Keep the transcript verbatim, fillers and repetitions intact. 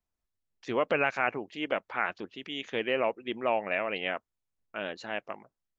ถือว่าเป็นราคาถูกที่แบบผ่านสุดที่พี่เคยได้ลองลิ้มลองแล้วอะไรเงี้ยครับเออใช่ประมาณ